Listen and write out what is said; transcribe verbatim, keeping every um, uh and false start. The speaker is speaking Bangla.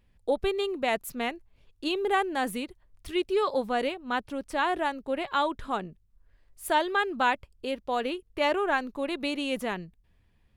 ওপেনিং ব্যাটসম্যান ইমরান নাজির তৃতীয় ওভারে মাত্র চার রান করে আউট হন, সলমন বাট এর পরেই তেরো রান করে বেরিয়ে যান।